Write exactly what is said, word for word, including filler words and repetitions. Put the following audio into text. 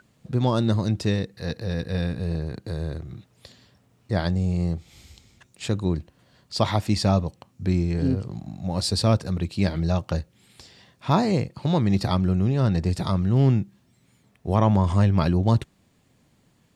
بما أنه أنت آآ آآ آآ يعني شو أقول صحفي سابق بمؤسسات أمريكية عملاقة، هاي هم من يتعاملون ويانا دي يتعاملون ورا ما هاي المعلومات